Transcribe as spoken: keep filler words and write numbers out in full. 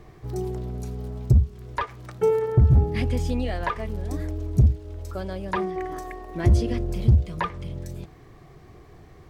私にはわかるわ。この世の中間違ってるって思ってるのね。